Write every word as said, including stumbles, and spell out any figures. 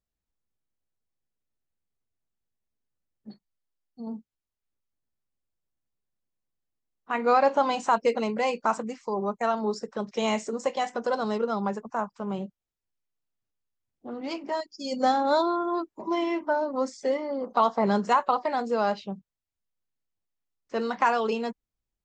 Hum. Agora também, sabe o que eu lembrei? Passa de Fogo, aquela música, canto quem é essa? Eu não sei quem é essa cantora, não lembro não, mas eu cantava também. Não diga que não leva você. Paula Fernandes, ah, Paula Fernandes, eu acho. Sendo na Carolina.